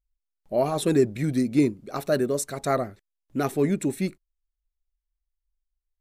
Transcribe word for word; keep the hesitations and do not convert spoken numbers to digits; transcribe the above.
or house when they build again after they don't scatter. Now for you to feel